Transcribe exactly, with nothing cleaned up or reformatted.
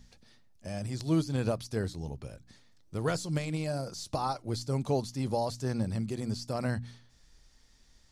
and he's losing it upstairs a little bit. The WrestleMania spot with Stone Cold Steve Austin and him getting the stunner,